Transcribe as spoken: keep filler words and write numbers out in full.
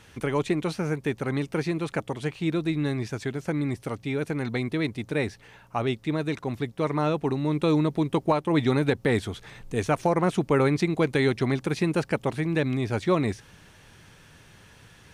Entregó ciento sesenta y tres mil trescientos catorce giros de indemnizaciones administrativas en el veinte veintitrés a víctimas del conflicto armado por un monto de uno punto cuatro billones de pesos. De esa forma superó en cincuenta y ocho mil trescientas catorce indemnizaciones